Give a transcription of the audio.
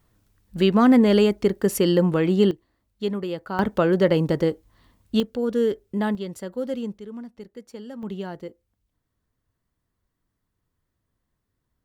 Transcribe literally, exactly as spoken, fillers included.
விமான நிலையத்திற்கு செல்லும் வழியில் என்னுடைய கார் பழுதடைந்தது, இப்போது நான் என் சகோதரியின் திருமணத்திற்குச் செல்ல முடியாது.